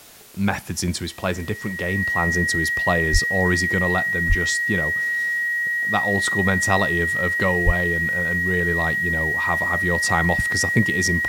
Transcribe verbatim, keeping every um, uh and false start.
methods into his players and different game plans into his players, or is he going to let them just, you know, that old school mentality of, of go away and, and really, like, you know, have have your time off? Because I think it is important